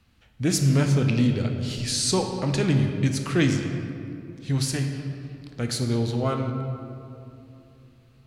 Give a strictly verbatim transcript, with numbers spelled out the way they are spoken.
This method leader, he's so, I'm telling you, it's crazy. He was saying, like, so there was one